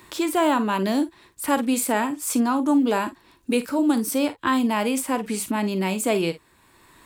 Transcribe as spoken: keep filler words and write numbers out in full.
जेखिजायामानो सार्भिसा सिङाव दंब्ला, बेखौ मोनसे आइनारि सार्भिस मानिनाय जायो।